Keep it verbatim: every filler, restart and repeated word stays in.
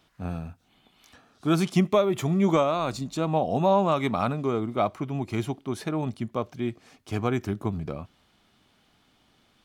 예. 그래서 김밥의 종류가 진짜 뭐 어마어마하게 많은 거예요. 그리고 앞으로도 뭐 계속 또 새로운 김밥들이 개발이 될 겁니다.